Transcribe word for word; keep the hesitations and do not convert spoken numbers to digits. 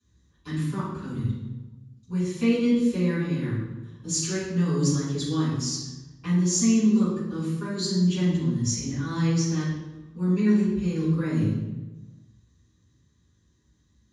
and frock-coated, with faded fair hair, a straight nose like his wife's, and the same look of frozen gentleness in eyes that were merely pale grey.